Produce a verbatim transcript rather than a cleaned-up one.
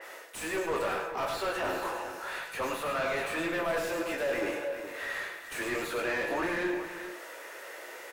주님보다 앞서지 않고 겸손하게 주님의 말씀 기다리니 주님 손에 우리를